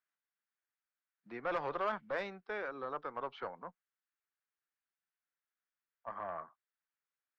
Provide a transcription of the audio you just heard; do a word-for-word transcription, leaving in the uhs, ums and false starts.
Dímelos otra vez. veinte, la, la primera opción, ¿no? Ajá.